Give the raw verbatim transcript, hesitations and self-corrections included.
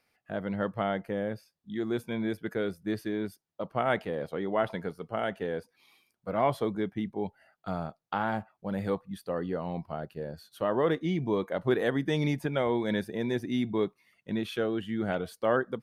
having her podcast. You're listening to this because this is a podcast, or you're watching it because it's a podcast. But also, good people, uh, I want to help you start your own podcast. So I wrote an ebook. I put everything you need to know, and it's in this ebook, and it shows you how to start the